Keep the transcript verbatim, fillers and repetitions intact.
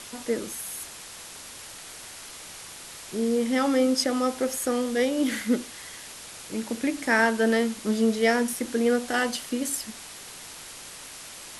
Deus. E realmente é uma profissão bem, bem complicada, né? Hoje em dia a disciplina tá difícil.